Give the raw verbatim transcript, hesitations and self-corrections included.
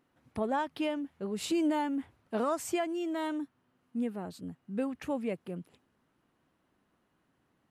Polakiem, Rusinem, Rosjaninem, nieważne, był człowiekiem.